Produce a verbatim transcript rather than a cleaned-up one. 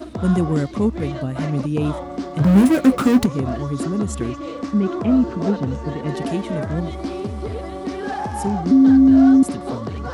when they were appropriated by Henry the Eighth, it never occurred to him or his ministers to make any provision for the education of women. So